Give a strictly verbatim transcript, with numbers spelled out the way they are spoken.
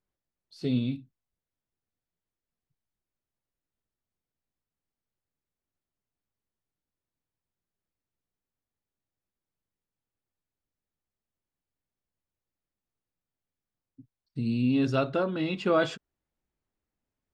Sim. Sim, exatamente. Eu acho